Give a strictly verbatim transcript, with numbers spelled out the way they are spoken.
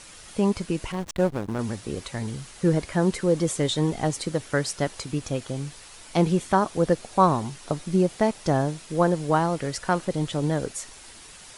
"Thing to be passed over," murmured the attorney, who had come to a decision as to the first step to be taken. And he thought with a qualm of the effect of one of Wilder's confidential notes.